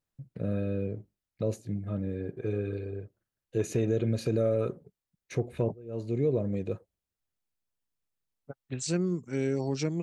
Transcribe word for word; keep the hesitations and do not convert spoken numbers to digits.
Ee, Nasıl diyeyim hani e, eseyleri mesela çok fazla yazdırıyorlar mıydı? Bizim e, hocamız